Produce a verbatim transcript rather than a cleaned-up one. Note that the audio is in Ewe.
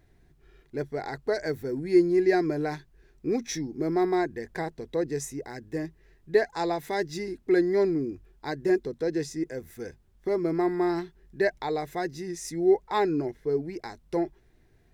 Le ƒe akpe eve wuienyilia me la, ŋutsu memama ɖeka tɔtɔ dzesi ade ɖe alafa dzi kple nyɔnu ade tɔtɔ dzesi eve ƒe memama ɖe alafa dzi siwo anɔ ƒe wuiatɔ̃.